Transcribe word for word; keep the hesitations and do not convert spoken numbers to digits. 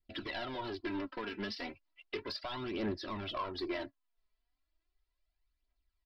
After the animal has been reported missing, it was finally in its owner's arms again.